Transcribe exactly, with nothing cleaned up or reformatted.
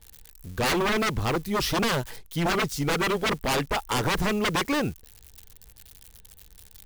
গালওয়ানে ভারতীয় সেনা কিভাবে চীনাদের উপর পাল্টা আঘাত হানলো দেখলেন?